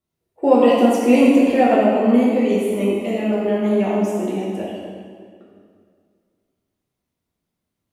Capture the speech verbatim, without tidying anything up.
Hovrätten skulle inte pröva någon ny bevisning eller några nya omständigheter.